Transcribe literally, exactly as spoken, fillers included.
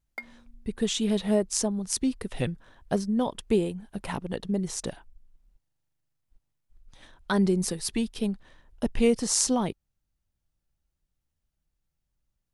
because she had heard someone speak of him as not being a cabinet minister, and in so speaking appear to slight